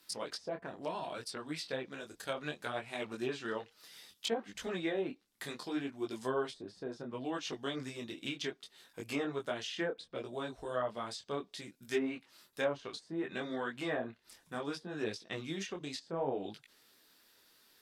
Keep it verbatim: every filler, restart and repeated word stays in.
It's like second law. It's a restatement of the covenant God had with Israel. Chapter twenty-eight concluded with a verse that says, "And the Lord shall bring thee into Egypt again with thy ships by the way whereof I spoke to thee. Thou shalt see it no more again." Now listen to this. "And you shall be sold